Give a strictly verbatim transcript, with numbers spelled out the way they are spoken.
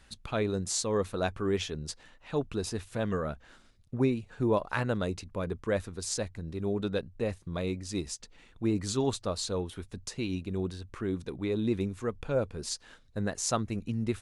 pale and sorrowful apparitions, helpless ephemera, we who are animated by the breath of a second in order that death may exist. We exhaust ourselves with fatigue in order to prove that we are living for a purpose, and that something indifferent